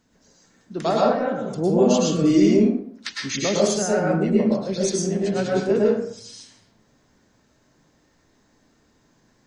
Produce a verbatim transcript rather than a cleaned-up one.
מדובר דרוש נביאים משלוש עשרה המינים, או שלוש עשרה מינים שרש"י כותב.